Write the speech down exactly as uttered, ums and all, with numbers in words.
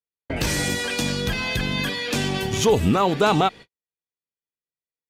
Jornal da Ma...